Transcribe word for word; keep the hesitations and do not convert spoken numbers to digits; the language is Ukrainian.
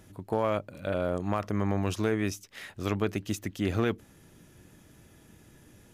КОКО матимемо можливість зробити якийсь такий глиб